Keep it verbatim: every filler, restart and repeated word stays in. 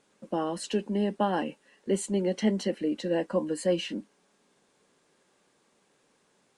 A bar stood nearby, listening attentively to their conversation.